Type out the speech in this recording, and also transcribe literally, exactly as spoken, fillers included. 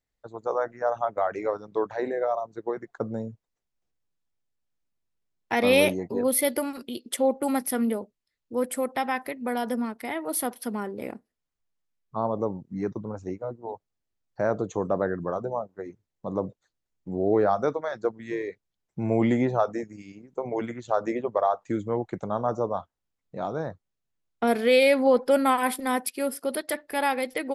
मैं सोचा था कि यार हाँ गाड़ी का वजन तो उठा ही लेगा आराम से, कोई दिक्कत नहीं। अरे पर वही है कि उसे तुम छोटू मत समझो। वो छोटा पैकेट बड़ा धमाका है, वो सब संभाल लेगा। हाँ मतलब ये तो तुमने सही कहा कि वो है तो छोटा पैकेट बड़ा दिमाग का ही। मतलब वो याद है तुम्हें जब ये मूली की शादी थी, तो मूली की शादी की जो बारात थी उसमें वो कितना नाचा था, याद है? अरे वो तो नाच नाच के उसको तो चक्कर आ गए थे,